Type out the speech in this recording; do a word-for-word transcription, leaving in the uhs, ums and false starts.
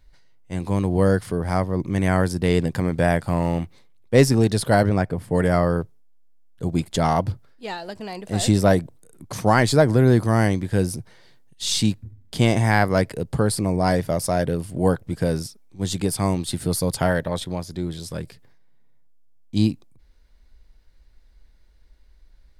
and going to work for however many hours a day, and then coming back home, basically describing like a forty hour a week job. Yeah, like a nine to five. And she's like crying. She's like literally crying because she can't have like a personal life outside of work, because when she gets home, she feels so tired. All she wants to do is just like eat,